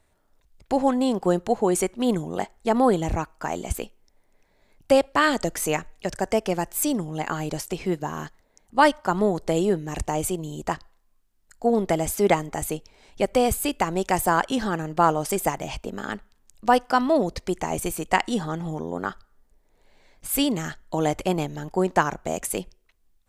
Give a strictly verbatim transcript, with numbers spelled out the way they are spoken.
Puhu niin kuin puhuisit minulle ja muille rakkaillesi. Tee päätöksiä, jotka tekevät sinulle aidosti hyvää, vaikka muut ei ymmärtäisi niitä. Kuuntele sydäntäsi ja tee sitä, mikä saa ihanan valosi sädehtimään, vaikka muut pitäisi sitä ihan hulluna. Sinä olet enemmän kuin tarpeeksi.